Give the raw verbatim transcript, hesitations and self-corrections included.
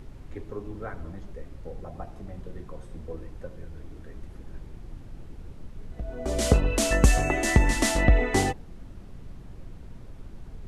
che produrranno nel tempo l'abbattimento dei costi bolletta per gli utenti finali.